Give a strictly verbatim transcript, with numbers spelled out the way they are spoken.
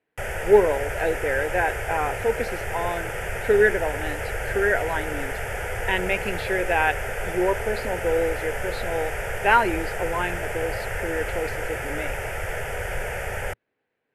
world out there that uh, focuses on career development, career alignment, and making sure that your personal goals, your personal values align with those career choices that you make.